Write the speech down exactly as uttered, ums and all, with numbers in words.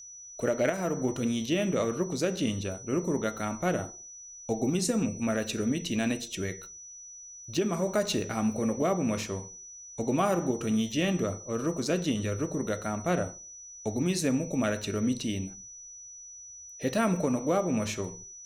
kuragara aha ruguuto nyigyendo aho ruri kuza Jinja ruri kuruga Kampala ogumizemu kumara kilomita ina n'ekicweka. Jemaho kakye aha mukono gwa bumosho oguma aha ruguuto nyigyendo aho ruri kuza Jinja ruri kuruga Kampala ogumizemu kumara kilomita ina. Heta aha mukono gwa bumosho